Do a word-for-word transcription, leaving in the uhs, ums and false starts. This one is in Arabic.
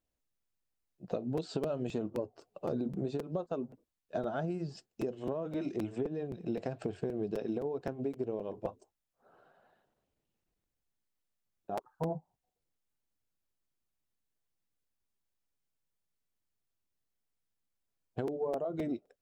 طب بص بقى، مش البطل مش البطل انا عايز الراجل الفيلن اللي كان في الفيلم ده، اللي هو كان بيجري ورا البطل. تعرفه؟ هو راجل